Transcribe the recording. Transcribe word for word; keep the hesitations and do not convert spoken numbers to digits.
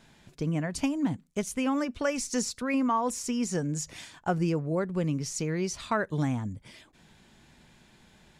Entertainment. It's the only place to stream all seasons of the award-winning series Heartland.